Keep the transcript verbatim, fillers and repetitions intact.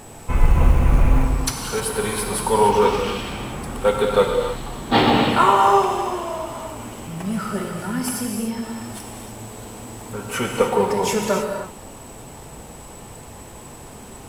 шесть триста, скоро уже так и так. Ни хрена себе. Что это такое было? Это что-то...